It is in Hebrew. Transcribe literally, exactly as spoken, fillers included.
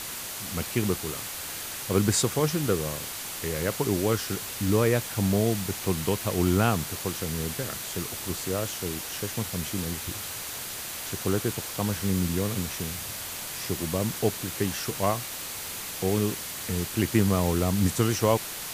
מכיר בכולם. אבל בסופו של דבר, היה פה אירוע שלא היה כמו בתולדות העולם, ככל שאני יודע, של אוכלוסייה של שש מאות וחמישים אלף איש, שקולטת תוך כמה שנים מיליון אנשים, שרובם או פליטי שואה, או פליטים מהעולם, ניצולי שואה.